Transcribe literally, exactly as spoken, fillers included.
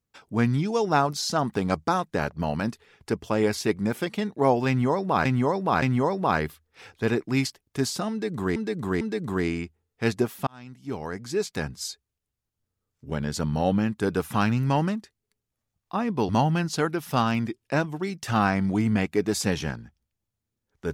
When you allowed something about that moment to play a significant role in your life, in your life, in your life, that at least to some degree, degree, degree has defined your existence. When is a moment a defining moment? I believe moments are defined every time we make a decision.